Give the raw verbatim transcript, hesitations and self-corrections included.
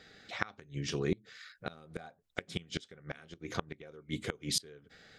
happen usually, uh, that a team's just going to magically come together, be cohesive,